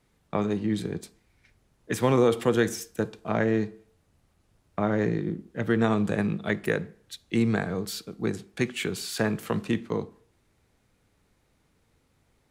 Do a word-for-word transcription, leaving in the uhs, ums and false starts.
how they use it. It's one of those projects that I, I every now and then I get emails with pictures sent from people